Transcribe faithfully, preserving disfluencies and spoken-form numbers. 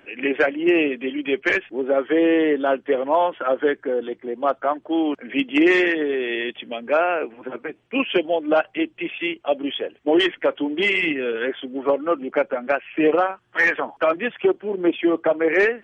Les alliés de l'U D P S, vous avez l'alternance avec les Clément Kankou, Vidier, Timanga, vous avez tout ce monde-là est ici à Bruxelles. Moïse Katumbi, ex-gouverneur du Katanga, sera présent. Tandis que pour M. Kamere,